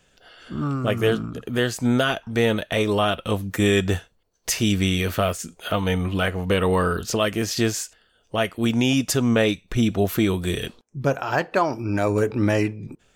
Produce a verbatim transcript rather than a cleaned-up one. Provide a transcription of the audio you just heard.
Mm. Like there's there's not been a lot of good T V, if I, I mean, lack of better words. Like it's just like we need to make people feel good. But I don't know it made